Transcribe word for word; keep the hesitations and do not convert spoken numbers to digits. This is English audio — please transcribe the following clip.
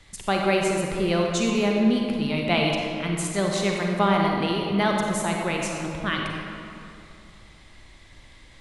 By Grace's appeal, Julia meekly obeyed, and still shivering violently, knelt beside Grace on the plank.